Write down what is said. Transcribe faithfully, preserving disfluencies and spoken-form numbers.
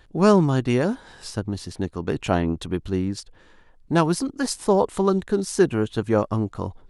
"Well, my dear," said Missus Nickleby, trying to be pleased, "now isn't this thoughtful and considerate of your uncle?